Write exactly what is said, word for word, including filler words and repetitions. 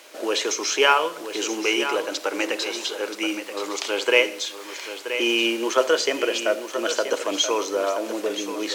cohesió social, és un vehicle que ens permet exercir els nostres drets i nosaltres sempre hem estat defensors d'un model lingüístic